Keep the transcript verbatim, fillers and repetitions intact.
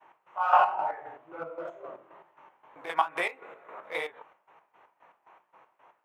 Demandé, eh,